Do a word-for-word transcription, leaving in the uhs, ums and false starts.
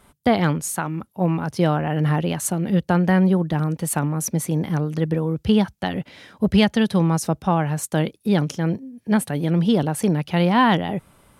ensam om att göra den här resan, utan den gjorde han tillsammans med sin äldre bror Peter. Och Peter och Thomas var parhästar egentligen nästan genom hela sina karriärer.